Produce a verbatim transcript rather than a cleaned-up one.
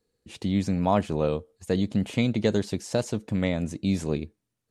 to using modulo is that you can chain together successive commands easily.